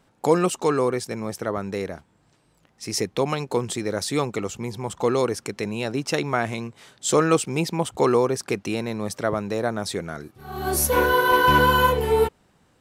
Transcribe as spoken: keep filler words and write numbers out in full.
con los colores de nuestra bandera. Si se toma en consideración que los mismos colores que tenía dicha imagen son los mismos colores que tiene nuestra bandera nacional.